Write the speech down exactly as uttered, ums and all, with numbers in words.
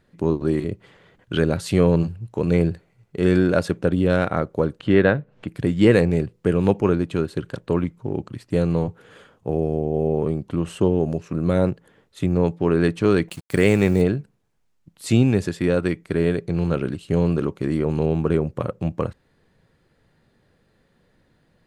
tipo de relación con él. Él aceptaría a cualquiera que creyera en él, pero no por el hecho de ser católico o cristiano o incluso musulmán, sino por el hecho de que creen en él sin necesidad de creer en una religión, de lo que diga un hombre, un, pa- un pastor.